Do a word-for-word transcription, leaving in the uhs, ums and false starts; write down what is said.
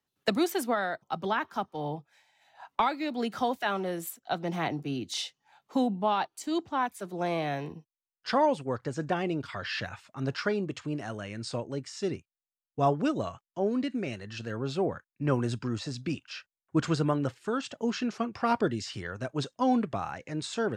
The Bruces were a Black couple, arguably co-founders of Manhattan Beach, who bought two plots of land. Charles worked as a dining car chef on the train between L A and Salt Lake City, while Willa owned and managed their resort, known as Bruce's Beach, which was among the first oceanfront properties here that was owned by and serviced